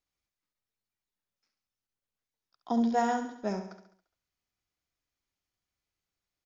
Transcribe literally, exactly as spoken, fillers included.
An bhean bheag